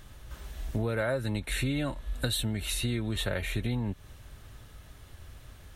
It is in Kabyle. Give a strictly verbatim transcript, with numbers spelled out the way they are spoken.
Werɛad nekfi asmekti wis ɛecrin